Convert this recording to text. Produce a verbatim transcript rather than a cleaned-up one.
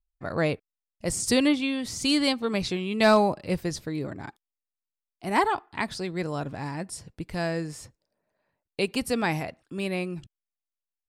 right? As soon as you see the information, you know if it's for you or not. And I don't actually read a lot of ads because it gets in my head, meaning